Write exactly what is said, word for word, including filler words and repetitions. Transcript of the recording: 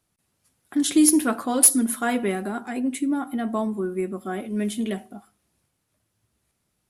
Anschließend war Colsman Freyberger Eigentümer einer Baumwollweberei in Mönchengladbach.